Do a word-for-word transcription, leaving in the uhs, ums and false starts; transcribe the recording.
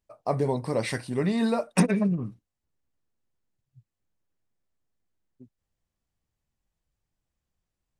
Abbiamo ancora Shaquille O'Neal.